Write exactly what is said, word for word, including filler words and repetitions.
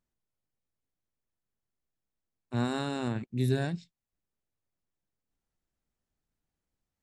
Aa, güzel.